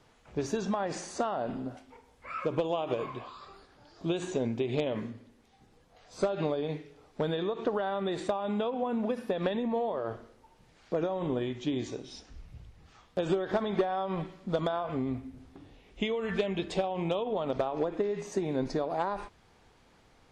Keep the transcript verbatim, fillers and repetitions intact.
This is my Son, the Beloved. Listen to Him." Suddenly, when they looked around, they saw no one with them anymore, but only Jesus. As they were coming down the mountain, He ordered them to tell no one about what they had seen until after